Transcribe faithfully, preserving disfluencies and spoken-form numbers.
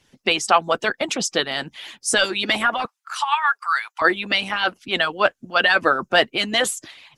based on what they're interested in. So you may have a car group, or you may have, you know, what, whatever. But in this,